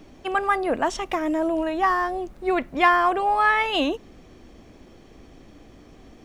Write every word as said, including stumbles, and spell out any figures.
นี่มันวันหยุดราชการนะลุงหรือยังหยุดยาวด้วย